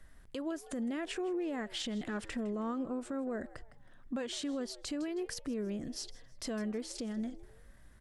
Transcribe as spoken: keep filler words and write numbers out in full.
It was the natural reaction after long overwork, but she was too inexperienced to understand it.